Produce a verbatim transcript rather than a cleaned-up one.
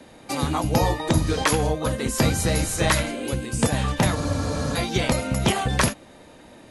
When I walk through the door, what they say, say, say, what they say.